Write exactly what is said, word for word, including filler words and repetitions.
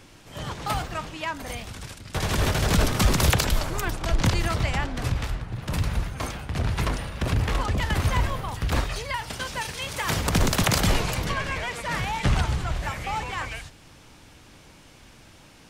¡Otro fiambre! ¡Me están tiroteando! ¡Voy a lanzar humo! ¡Lanzo termitas! ¡No regresa él, otro polla!